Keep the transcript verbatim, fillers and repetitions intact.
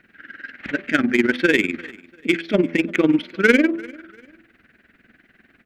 that can be received. If something comes through,